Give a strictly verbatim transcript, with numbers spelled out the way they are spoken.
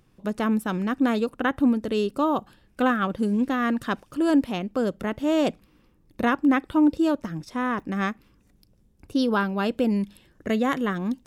ประจำสำนักนายกรัฐมนตรีก็กล่าวถึงการขับเคลื่อนแผนเปิดประเทศรับนักท่องเที่ยวต่างชาตินะคะที่วางไว้เป็นระยะหลัง